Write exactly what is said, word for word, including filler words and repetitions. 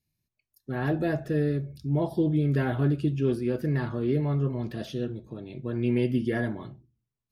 و البته ما خوبیم در حالی که جزئیات نهاییمان رو منتشر می‌کنیم با نیمه دیگرمان.